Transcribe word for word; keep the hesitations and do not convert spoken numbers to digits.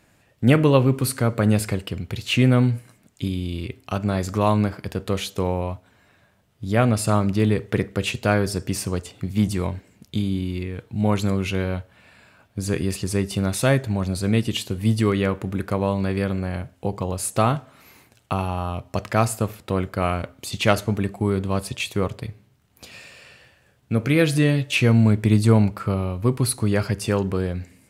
Не было выпуска по нескольким причинам, и одна из главных — это то, что я на самом деле предпочитаю записывать видео. И можно уже, если зайти на сайт, можно заметить, что видео я опубликовал, наверное, около ста, а подкастов только сейчас публикую двадцать четвёртый. Но прежде чем мы перейдем к выпуску, я хотел бы